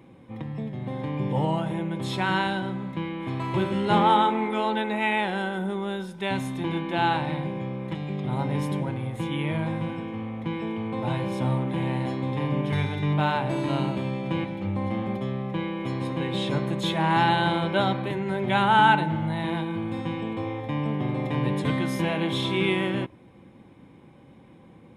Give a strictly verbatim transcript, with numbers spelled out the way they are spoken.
Bore him a child with long golden hair, who was destined to die on his twentieth year, by his own hand and driven by love. So they shut the child up in the garden there, and they took a set of shears